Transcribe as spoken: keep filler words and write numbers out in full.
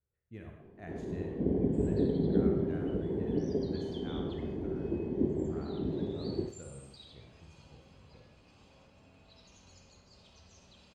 you know, etched in, and then wrote it down and redid it. This is now the third round of those, yeah, pieces of